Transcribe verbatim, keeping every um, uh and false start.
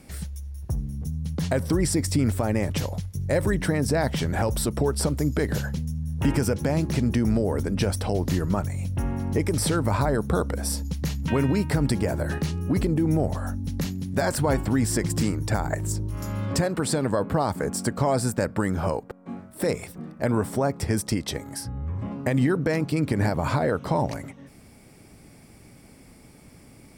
At three sixteen Financial, every transaction helps support something bigger. Because a bank can do more than just hold your money. It can serve a higher purpose. When we come together, we can do more. That's why three sixteen tithes ten percent of our profits to causes that bring hope, faith, and reflect His teachings. And your banking can have a higher calling